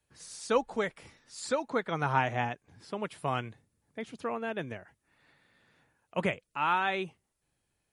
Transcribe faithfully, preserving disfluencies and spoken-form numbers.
So quick, so quick on the hi-hat. So much fun. Thanks for throwing that in there. Okay, I